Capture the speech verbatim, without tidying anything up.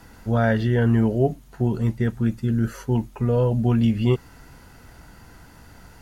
Voyager en Europe pour interpréter le folklore bolivien.